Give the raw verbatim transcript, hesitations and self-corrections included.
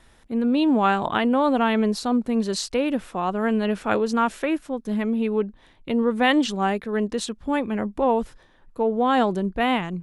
In the meanwhile, I know that I am in some things a state of father, and that if I was not faithful to him, he would, in revenge like, or in disappointment, or both, go wild and bad.